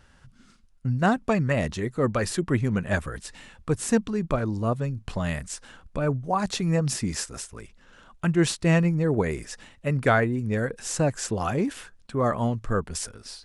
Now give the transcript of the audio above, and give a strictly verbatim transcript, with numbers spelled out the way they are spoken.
Not by magic or by superhuman efforts, but simply by loving plants, by watching them ceaselessly, understanding their ways, and guiding their sex life to our own purposes.